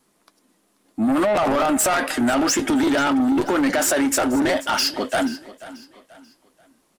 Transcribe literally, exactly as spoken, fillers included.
Monolaborantzak nagusitu dira munduko nekazaritza gune askotan.